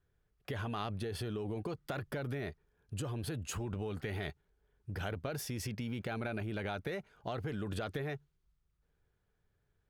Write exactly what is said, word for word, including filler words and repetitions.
کہ ہم آپ جیسے لوگوں کو ترک کر دیں جو ہم سے جھوٹ بولتے ہیں، گھر پر سی سی ٹی وی کیمرا نہیں لگاتے اور پھر لٹ جاتے ہیں۔